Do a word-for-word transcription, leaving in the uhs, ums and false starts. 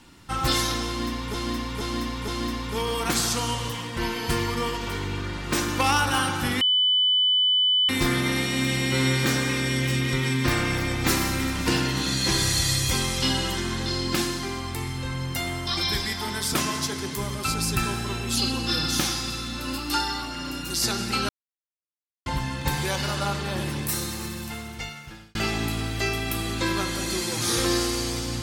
Que tú hagas ese compromiso con Dios de santidad, de agradarle a Él.